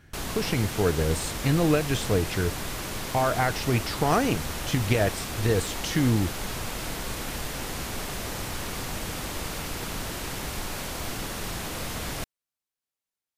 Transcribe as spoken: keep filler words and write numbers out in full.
pushing for this in the legislature are actually trying to get this to